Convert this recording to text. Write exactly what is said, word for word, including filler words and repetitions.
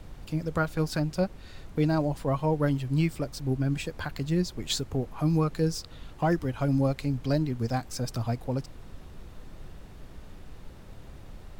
Working at the Bradfield Centre, we now offer a whole range of new flexible membership packages which support home workers, hybrid home working blended with access to high quality